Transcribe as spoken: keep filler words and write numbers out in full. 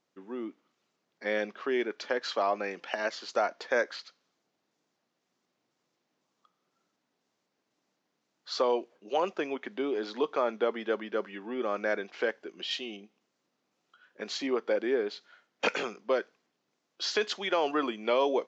root and create a text file named passes.txt. So one thing we could do is look on w w w root on that infected machine and see what that is. But since we don't really know what